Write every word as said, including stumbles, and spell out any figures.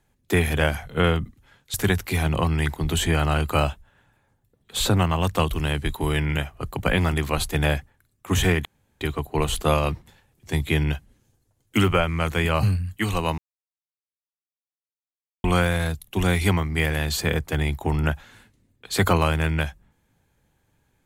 tehdä. Stretkihän on niin kuin tosiaan aika sanana latautuneempi kuin vaikkapa englannin vastine crusade, joka kuulostaa jotenkin ylpeämmältä ja mm. juhlavammalta. Tulee, tulee hieman mieleen se, että niin kuin sekalainen